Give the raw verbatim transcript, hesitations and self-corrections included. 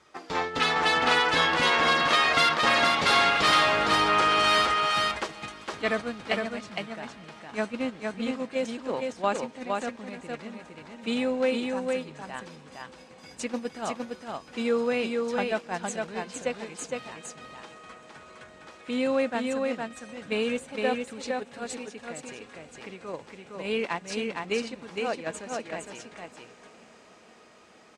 여러분, 여러분 안녕하십니까? 여기는, 여기는 미국의 수도 워싱턴에서, 워싱턴에서 보내드리는 브이오에이 방송입니다. 방송입니다. 지금부터, 지금부터 브이오에이 저녁 방송을 시작하겠습니다. 브이오에이 방송은, 방송은 매일 새벽 매일 두 시부터 세 시까지, 그리고, 그리고 매일 아침 네 시부터 여섯 시까지